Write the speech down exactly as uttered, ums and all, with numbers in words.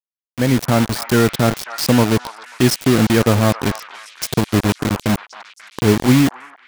many times with stereotypes. Some of it is true and the other half is totally different. And, uh, we